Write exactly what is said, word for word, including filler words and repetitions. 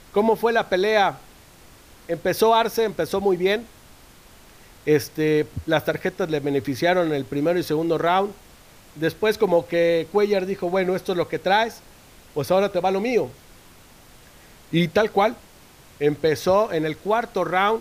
¿Cómo fue la pelea? Empezó Arce, empezó muy bien. Este, las tarjetas le beneficiaron en el primero y segundo round. Después como que Cuellar dijo, bueno, esto es lo que traes, pues ahora te va lo mío. Y tal cual, empezó en el cuarto round,